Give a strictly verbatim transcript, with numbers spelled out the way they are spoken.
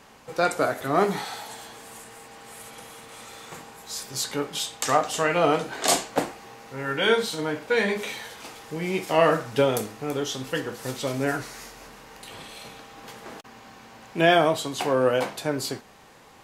Put that back on. So this goes, drops right on. There it is, and I think we are done. Oh, there's some fingerprints on there. Now, since we're at ten sixty,